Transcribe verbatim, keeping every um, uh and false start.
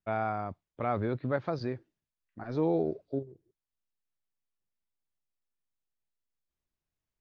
para para ver o que vai fazer. Mas o, o